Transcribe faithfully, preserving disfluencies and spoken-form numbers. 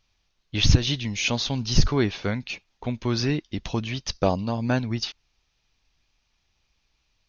Il s'agit d'une chanson disco et funk, composée et produite par Norman Whitfield.